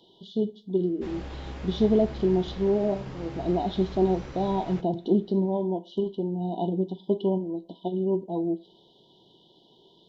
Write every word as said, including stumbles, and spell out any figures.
مبسوط بال... بشغلك في المشروع، لأن آخر سنة وبتاع أنت قلت إن هو مبسوط إن قربت الخطوة من التخرج أو